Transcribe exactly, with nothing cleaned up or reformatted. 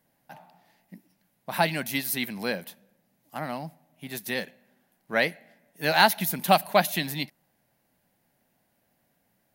Well, how do you know Jesus even lived? I don't know. He just did, right? They'll ask you some tough questions, and you,